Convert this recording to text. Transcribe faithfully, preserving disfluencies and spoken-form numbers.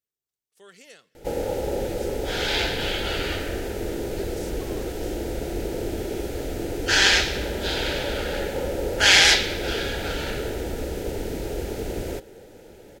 For him,